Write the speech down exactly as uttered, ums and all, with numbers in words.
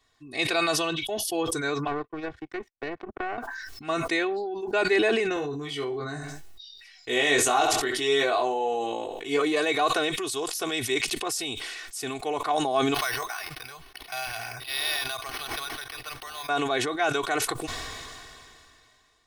entrar na zona de conforto, né? Os malucos já ficam espertos pra manter o lugar dele ali no, no jogo, né? É, exato, porque o... e, e é legal também pros outros também ver que, tipo assim, se não colocar o nome, não vai jogar, entendeu? Ah, é, na próxima semana vai tentando pôr o nome, não vai jogar, daí o cara fica com